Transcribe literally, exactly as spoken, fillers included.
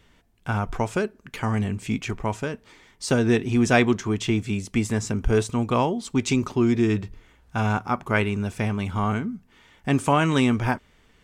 uh, profit, current and future profit, so that he was able to achieve his business and personal goals, which included uh, upgrading the family home. And finally, and perhaps